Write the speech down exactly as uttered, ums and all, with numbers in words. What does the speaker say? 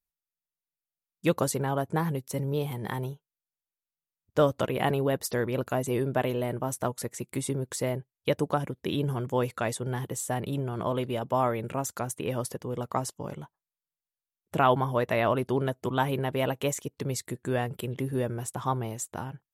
Joko sinä olet nähnyt sen miehen, Annie? Tohtori Annie Webster vilkaisi ympärilleen vastaukseksi kysymykseen ja tukahdutti inhon voihkaisun nähdessään innon Olivia Barrin raskaasti ehostetuilla kasvoilla. Traumahoitaja oli tunnettu lähinnä vielä keskittymiskykyäänkin lyhyemmästä hameestaan.